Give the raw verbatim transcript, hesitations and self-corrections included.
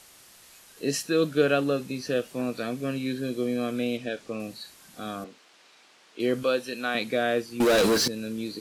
it's still good. I love these headphones. I'm going to use them. Going to be my main headphones. Um, earbuds at night, guys. You like listening to music